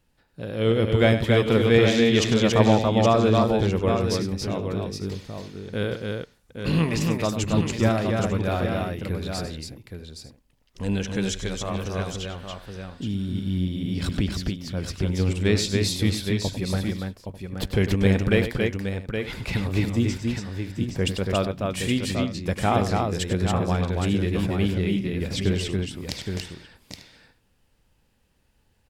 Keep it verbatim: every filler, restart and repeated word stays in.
a pegar em tudo outra vez e as coisas já estavam acomodadas, já depois agora já se agora este vontade de desbloquear e trabalhar e coisas assim. Nas coisas que já estavam a fazer e repito, repito, milhões de vezes, isso, isso, obviamente, depois do meu emprego, que eu não vivo disso, depois de tratar dos filhos, da casa, das coisas normais da vida, da família e essas coisas todas.